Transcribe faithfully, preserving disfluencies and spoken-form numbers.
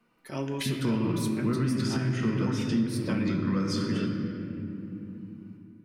Calvo Sotolo spent his time in the Northeast London region.